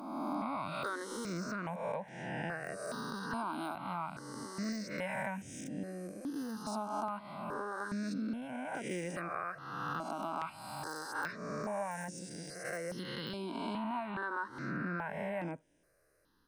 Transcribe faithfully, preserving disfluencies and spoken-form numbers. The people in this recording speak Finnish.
Se on nyt niin sanottu. Joo, joo, joo. Monesti ehkä saattaa olla myös negatiivisempaa. Huomet. Ei näy nämä. Mä en